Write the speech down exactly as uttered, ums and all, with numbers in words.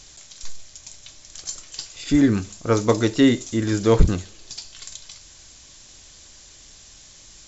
фильм разбогатей или сдохни